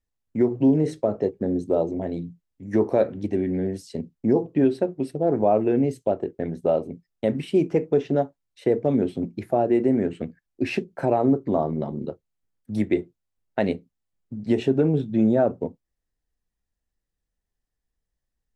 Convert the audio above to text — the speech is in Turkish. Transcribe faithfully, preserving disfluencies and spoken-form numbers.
Yokluğunu ispat etmemiz lazım. Hani yoka gidebilmemiz için. Yok diyorsak bu sefer varlığını ispat etmemiz lazım. Yani bir şeyi tek başına şey yapamıyorsun, ifade edemiyorsun. Işık karanlıkla anlamlı gibi. Hani yaşadığımız dünya bu.